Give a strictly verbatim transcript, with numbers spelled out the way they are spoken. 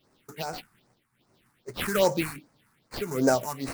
It should all be similar. Now, obviously,